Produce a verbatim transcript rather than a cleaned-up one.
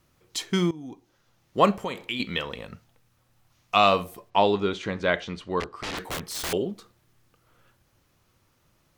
two, one point eight million of all of those transactions were Create a Coin sold.